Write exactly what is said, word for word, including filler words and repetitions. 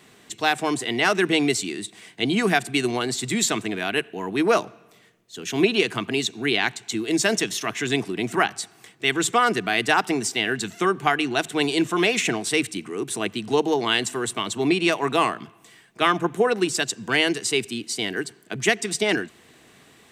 platforms, and now they're being misused, and you have to be the ones to do something about it, or we will. Social media companies react to incentive structures, including threats. They've responded by adopting the standards of third-party left-wing informational safety groups like the Global Alliance for Responsible Media, or GARM. GARM purportedly sets brand safety standards, objective standards,